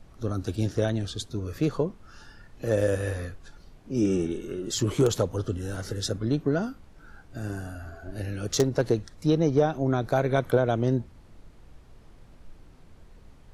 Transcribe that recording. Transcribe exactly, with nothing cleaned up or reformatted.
Durante quince años estuve fijo eh, y surgió esta oportunidad de hacer esa película eh, en el ochenta, que tiene ya una carga claramente